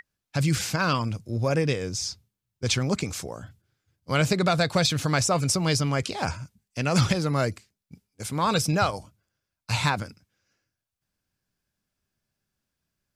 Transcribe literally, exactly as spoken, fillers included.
Have you found what it is that you're looking for? When I think about that question for myself, in some ways I'm like, yeah. In other ways I'm like, if I'm honest, no, I haven't.